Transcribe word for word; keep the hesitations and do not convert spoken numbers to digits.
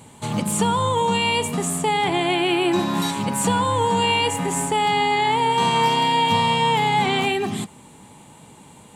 It's always the same. It's always the same.